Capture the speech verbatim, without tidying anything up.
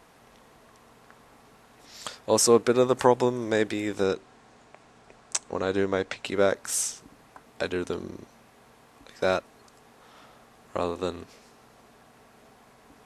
Also, a bit of the problem may be that when I do my piggybacks, I do them like that, rather than